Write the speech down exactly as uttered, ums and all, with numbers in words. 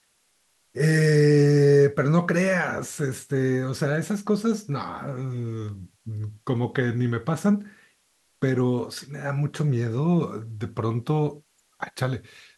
Eh, pero no creas, este, o sea, esas cosas, no, mm, como que ni me pasan, pero sí me da mucho miedo de pronto, ah, chale,